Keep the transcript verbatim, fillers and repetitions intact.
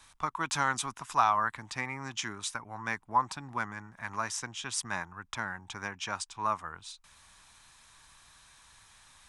Puck returns with the flower containing the juice that will make wanton women and licentious men return to their just lovers.